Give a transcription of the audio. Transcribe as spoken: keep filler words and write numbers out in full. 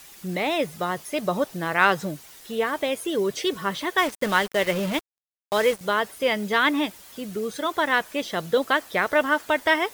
मैं इस बात से बहुत नाराज हूँ कि आप ऐसी ओछी भाषा का इस्तेमाल कर रहे हैं और इस बात से अनजान हैं कि दूसरों पर आपके शब्दों का क्या प्रभाव पड़ता है।